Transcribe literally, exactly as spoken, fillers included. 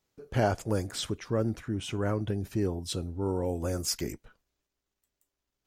Footpath links which run through surrounding fields and rural landscape.